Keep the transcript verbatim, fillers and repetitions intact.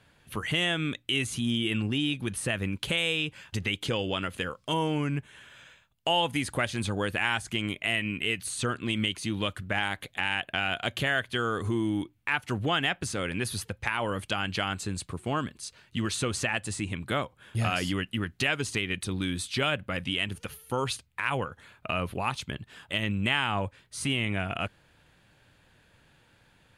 for him? Is he in league with seven K? Did they kill one of their own? All of these questions are worth asking, and it certainly makes you look back at uh, a character who, after one episode, and this was the power of Don Johnson's performance, you were so sad to see him go. Yes. Uh, you were you were devastated to lose Judd by the end of the first hour of Watchmen, and now seeing a, a